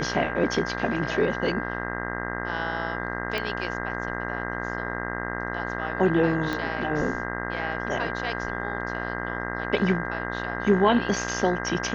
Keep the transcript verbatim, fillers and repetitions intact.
heritage coming through, I think. Um, vinegar's better for that than salt. That's why when oh, you no, poach eggs. No. Yeah, if you no. poach eggs in water, not like but you, poach, um, you want the salty taste.